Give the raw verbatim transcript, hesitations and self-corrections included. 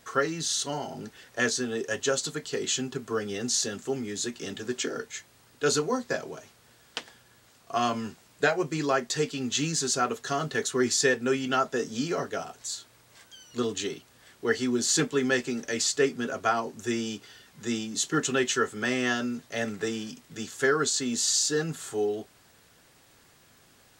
praise song as a, a justification to bring in sinful music into the church. Doesn't work that way. Um, that would be like taking Jesus out of context where he said, "Know ye not that ye are gods," little g, where he was simply making a statement about the the spiritual nature of man and the the Pharisees' sinful